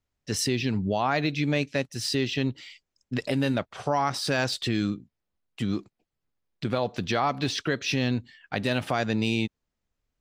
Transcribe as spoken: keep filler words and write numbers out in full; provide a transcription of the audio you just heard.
decision? Why did you make that decision? And then the process to, to develop the job description, identify the need,